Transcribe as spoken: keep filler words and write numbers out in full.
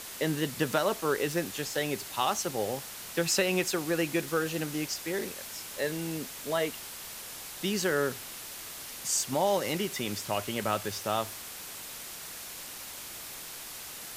and the developer isn't just saying it's possible, they're saying it's a really good version of the experience. And, like, these are small indie teams talking about this stuff.